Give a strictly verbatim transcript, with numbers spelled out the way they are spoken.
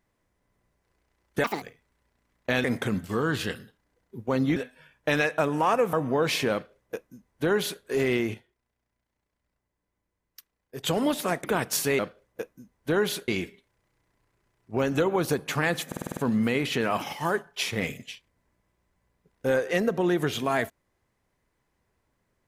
Definitely. And in conversion, when you, and a, a lot of our worship, there's a, it's almost like God saved. There's a, when there was a transformation, a heart change uh, in the believer's life,